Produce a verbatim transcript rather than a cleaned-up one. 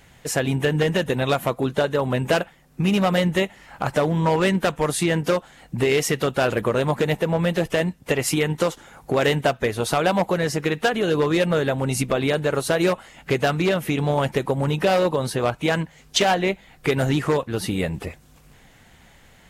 al intendente tener la facultad de aumentar mínimamente hasta un noventa por ciento de ese total. Recordemos que en este momento está en trescientos cuarenta pesos. Hablamos con el secretario de Gobierno de la Municipalidad de Rosario, que también firmó este comunicado, con Sebastián Chale, que nos dijo lo siguiente.